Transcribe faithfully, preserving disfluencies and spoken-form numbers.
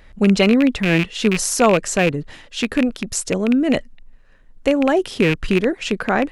When Jenny returned, she was so excited she couldn't keep still a minute. "They like here, Peter," she cried.